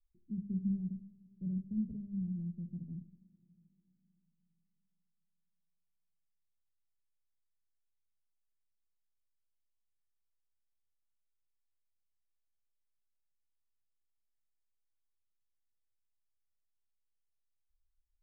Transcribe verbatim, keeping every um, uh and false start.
Husmear, pero son tremendas las ofertas.